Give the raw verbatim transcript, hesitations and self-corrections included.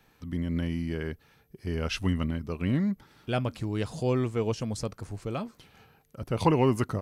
בענייני השבויים והנעדרים. למה? כי הוא יכול וראש המוסד כפוף אליו? אתה יכול לראות את זה כך.